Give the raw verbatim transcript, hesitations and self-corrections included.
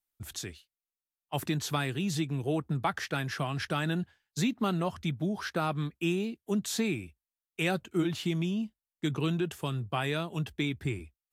Auf den zwei riesigen roten Backsteinschornsteinen sieht man noch die Buchstaben E und C, Erdölchemie, gegründet von Bayer und B P.